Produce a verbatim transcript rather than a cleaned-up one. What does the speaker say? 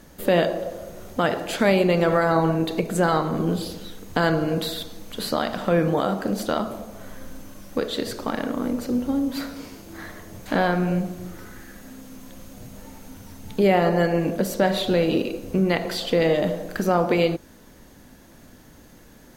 Fit, like training around exams and just like homework and stuff, which is quite annoying sometimes. Um, yeah, and then especially next year, because I'll be in